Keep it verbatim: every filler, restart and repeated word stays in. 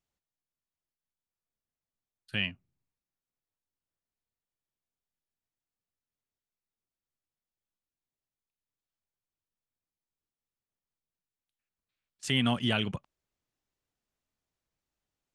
Sí, sí, no, y algo,